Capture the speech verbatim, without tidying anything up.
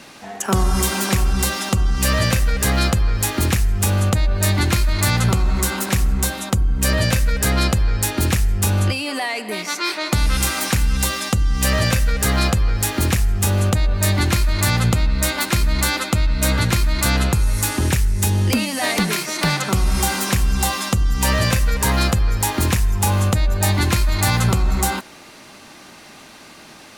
Leave like this.